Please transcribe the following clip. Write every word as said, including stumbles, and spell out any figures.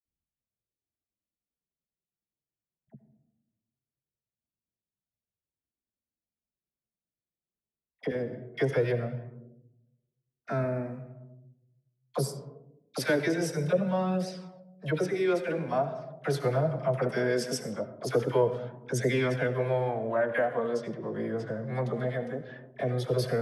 ¿Qué qué sería, no? Ah, pues, o sea, que sesenta nomás. Yo pensé que iba a ser más personas aparte de sesenta. O sea, tipo, pensé que iba a ser como Warcraft o algo así, tipo, que iba a ser un montón de gente en un solo server.